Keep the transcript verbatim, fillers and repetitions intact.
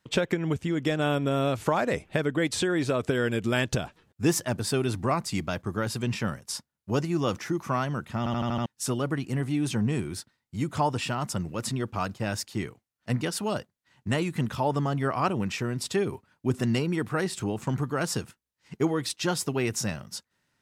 Check in with you again on uh, Friday. Have a great series out there in Atlanta. This episode is brought to you by Progressive Insurance. Whether you love true crime or com- celebrity interviews or news, you call the shots on what's in your podcast queue. And guess what? Now you can call them on your auto insurance too with the Name Your Price tool from Progressive. It works just the way it sounds.